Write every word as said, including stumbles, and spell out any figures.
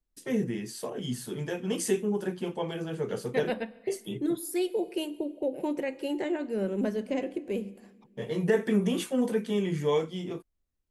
perder, só isso. Ainda nem sei contra quem o Palmeiras vai jogar, só quero que eles Não percam. sei com quem, com- com- contra quem tá jogando, mas eu quero que perca. É, independente contra quem ele jogue, eu